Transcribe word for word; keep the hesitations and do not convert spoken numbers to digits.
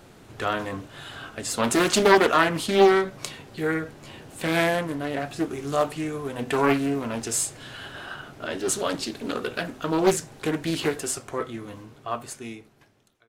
done, and I just wanted to let you know that I'm here, your fan, and I absolutely love you and adore you, and I just I just want you to know that I'm, I'm always going to be here to support you, and obviously